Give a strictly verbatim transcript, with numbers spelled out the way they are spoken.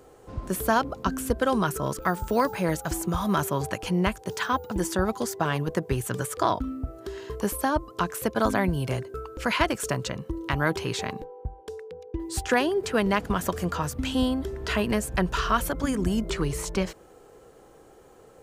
The suboccipital muscles are four pairs of small muscles that connect the top of the cervical spine with the base of the skull. The suboccipitals are needed for head extension and rotation. Strain to a neck muscle can cause pain, tightness, and possibly lead to a stiff